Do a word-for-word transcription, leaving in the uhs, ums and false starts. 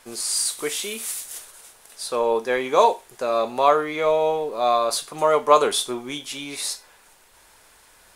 squishy. So there you go, the Mario, uh, Super Mario Brothers, Luigi's